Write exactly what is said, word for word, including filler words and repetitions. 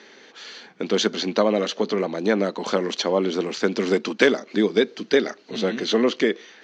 Entonces se presentaban a las cuatro de la mañana a coger a los chavales de los centros de tutela, digo, de tutela, o sea, uh-huh. que son los que